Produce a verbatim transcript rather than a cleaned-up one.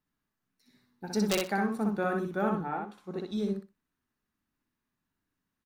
Nach dem Weggang von Bernie Bernhard wurde Ian